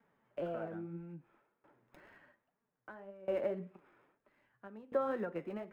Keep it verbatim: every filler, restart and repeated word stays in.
Claro. Eh, el, a mí todo lo que tiene